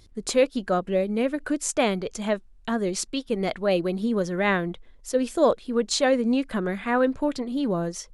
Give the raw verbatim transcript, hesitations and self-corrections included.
The turkey gobbler never could stand it to have others speak in that way when he was around, so he thought he would show the newcomer how important he was.